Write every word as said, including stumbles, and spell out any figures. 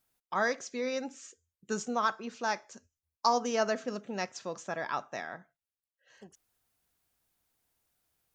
our experience does not reflect all the other Filipinx folks that are out there.